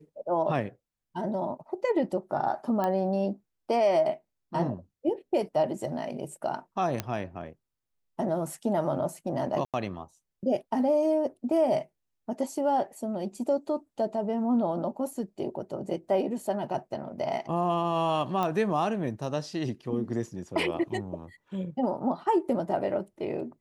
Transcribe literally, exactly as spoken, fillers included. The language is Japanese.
けど、はい。あの、ホテルとか泊まりに行って、あの、うん。ビュッフェってあるじゃないですか。はいはいはい。あの、好きなもの好きなだわけ。かります。で、あれで、私はその一度取った食べ物を残すっていうことを絶対許さなかったので、ああ、まあでもある面正しい教育ですね、それは。うん。でももう入っても食べろっていう